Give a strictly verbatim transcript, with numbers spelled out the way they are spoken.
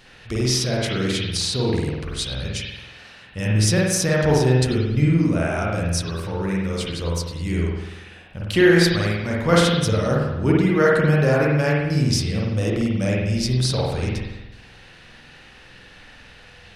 base saturation sodium percentage. And we sent samples into a new lab, and so we're forwarding those results to you. I'm curious, my, my questions are, would you recommend adding magnesium, maybe magnesium sulfate,